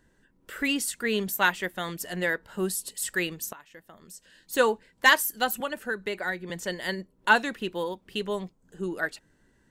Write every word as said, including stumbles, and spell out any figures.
pre-Scream slasher films and there are post-Scream slasher films. So that's that's one of her big arguments, and and other people people who are